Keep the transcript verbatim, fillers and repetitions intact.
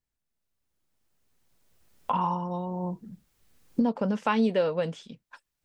哦，那可能翻译的问题。